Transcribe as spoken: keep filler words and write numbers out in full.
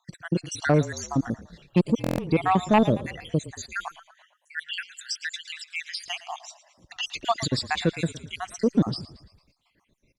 under the stars this summer, including Daryl Sutter and Elvis Costello. They're known for stretching their favorite staples, and they chose a special gift of John Stamos.